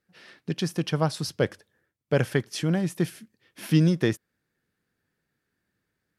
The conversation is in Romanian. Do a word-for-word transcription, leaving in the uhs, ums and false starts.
Deci este ceva suspect. Perfecțiunea este finită.